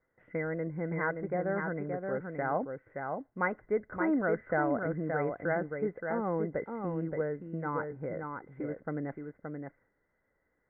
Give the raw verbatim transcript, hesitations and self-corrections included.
Sharon and him Sharon had together. Her name was Rochelle. Rochelle. Mike did claim Mike Rochelle, did claim and Rochelle, he raised her as his own, but she was not his. She was from an. She was from an.